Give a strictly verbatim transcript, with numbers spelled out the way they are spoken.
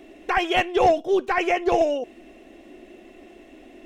ใจเย็นอยู่กูใจเย็นอยู่